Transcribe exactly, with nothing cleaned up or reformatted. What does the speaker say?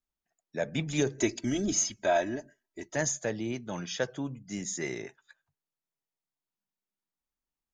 La bibliothèque municipale est installée dans le château du Désert.